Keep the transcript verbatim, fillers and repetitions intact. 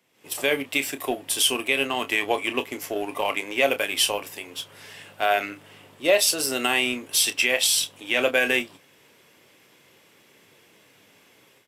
it's very difficult to sort of get an idea what you're looking for regarding the yellow belly side of things. Um, yes, as the name suggests, yellow belly.